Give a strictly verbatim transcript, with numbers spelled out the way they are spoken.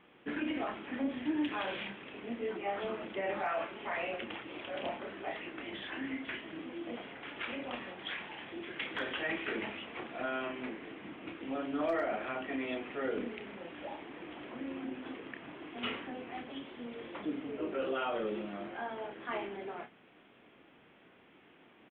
um, Missus Young did about trying her whole perspective. Thank you. Um, Lenora, how can he improve? I think he... A little bit louder, Lenora. Uh, hi, I'm Lenora.